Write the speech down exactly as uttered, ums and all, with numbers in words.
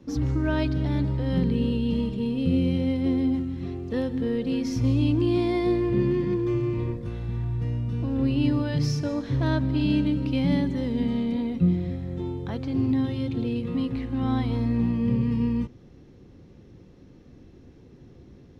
It's bright and early here, the birdies singing. We were so happy together, I didn't know you'd leave me crying.